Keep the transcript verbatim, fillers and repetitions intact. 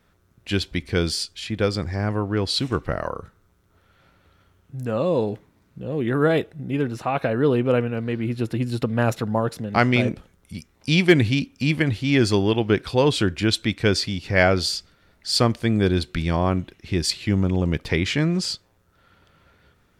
just because she doesn't have a real superpower. No, no, you're right. Neither does Hawkeye really, but I mean, maybe he's just, he's just a master marksman. I mean, type. even he, even he is a little bit closer just because he has something that is beyond his human limitations.